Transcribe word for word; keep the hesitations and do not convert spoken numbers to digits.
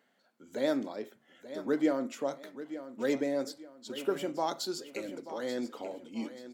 van life, van the Rivian truck, Ray-Bans, subscription boxes, and the brand called Youth.